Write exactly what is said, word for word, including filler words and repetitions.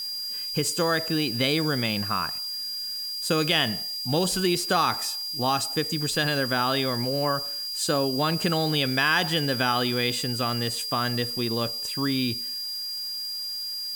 Historically, they remain high. So again, most of these stocks lost fifty percent of their value or more. So one can only imagine the valuations on this fund if we look three